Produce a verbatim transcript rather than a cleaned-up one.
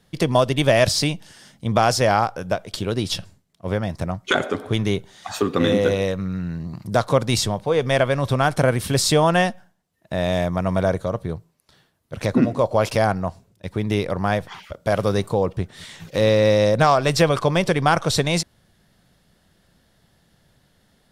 in modi diversi in base a da, chi lo dice, ovviamente, no? Certo, quindi assolutamente ehm, d'accordissimo. Poi mi era venuta un'altra riflessione, eh, ma non me la ricordo più, perché comunque mm. ho qualche anno e quindi ormai perdo dei colpi. Eh, no, leggevo il commento di Marco Senesi.